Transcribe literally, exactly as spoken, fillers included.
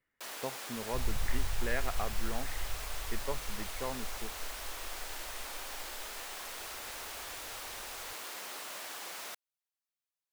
Porte une robe gris clair à blanche et porte des cornes courtes.